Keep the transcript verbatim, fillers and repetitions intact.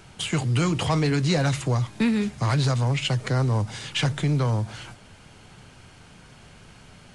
sur deux ou trois mélodies à la fois. Mm-hmm. Alors elles avancent chacun dans, chacune dans